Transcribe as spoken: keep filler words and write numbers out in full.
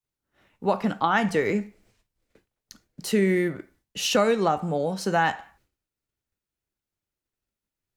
What can I do to show love more so that